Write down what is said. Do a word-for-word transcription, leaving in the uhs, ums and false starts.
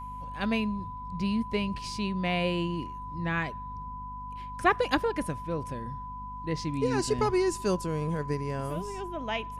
I mean, do you think she may not? Because I think I feel like it's a filter that she be yeah, using. Yeah, she probably is filtering her videos. So it was the lights